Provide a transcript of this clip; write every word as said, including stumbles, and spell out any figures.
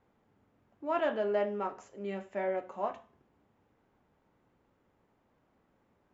what are the landmarks near Farrer Court